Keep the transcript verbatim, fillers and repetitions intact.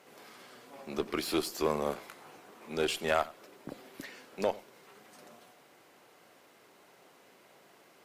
да присъства на днешния акт. Но